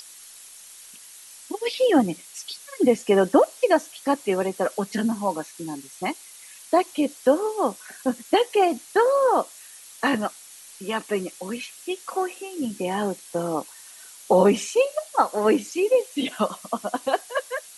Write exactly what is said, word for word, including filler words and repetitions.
コーヒーはね、好きなんですけど、どっちが好きかって言われたらお茶の方が好きなんですね。だけど、だけど、あの、やっぱりね、美味しいコーヒーに出会うと、美味しいのは美味しいですよ。